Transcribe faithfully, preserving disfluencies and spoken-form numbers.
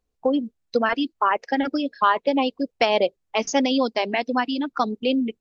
कोई तुम्हारी बात का ना कोई हाथ है ना ही कोई पैर है। ऐसा नहीं होता है। मैं तुम्हारी ना कंप्लेन